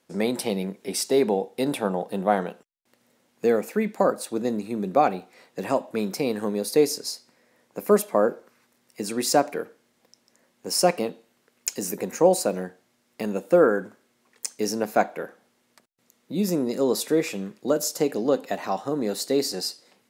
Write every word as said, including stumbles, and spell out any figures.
maintaining a stable internal environment. There are three parts within the human body that help maintain homeostasis. The first part is a receptor. The second is the control center, and the third is an effector. Using the illustration, let's take a look at how homeostasis